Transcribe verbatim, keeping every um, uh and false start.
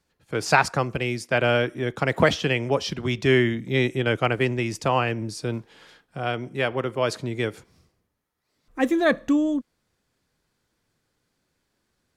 for SaaS companies that are you know, kind of questioning what should we do, you, you know, kind of in these times? And um, yeah, what advice can you give? I think there are two